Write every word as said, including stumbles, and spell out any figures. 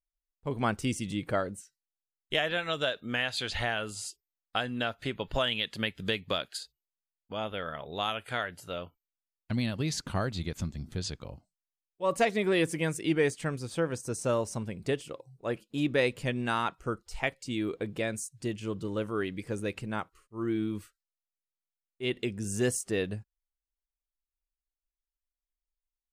Pokemon T C G cards. Yeah, I don't know that Masters has enough people playing it to make the big bucks. Wow, there are a lot of cards, though. I mean, at least cards, you get something physical. Well, technically, it's against eBay's terms of service to sell something digital. Like, eBay cannot protect you against digital delivery because they cannot prove it existed.